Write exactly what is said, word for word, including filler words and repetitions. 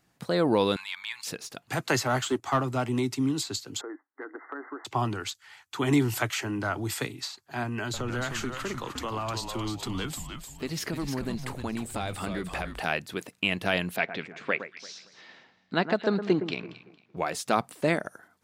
play a role in the immune system. Peptides are actually part of that innate immune system. So they're the first responders to any infection that we face. And uh, so they're actually critical to allow us to, to live. They discovered more than twenty-five hundred peptides with anti-infective traits. And that got them thinking, why stop there?